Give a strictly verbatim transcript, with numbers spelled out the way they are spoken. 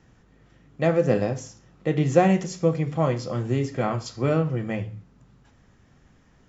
Nevertheless, the designated smoking points on these grounds will remain.